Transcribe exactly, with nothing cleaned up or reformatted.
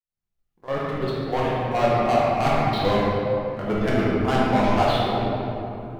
Burke was born in Arkansas and attended Pinecroft High School.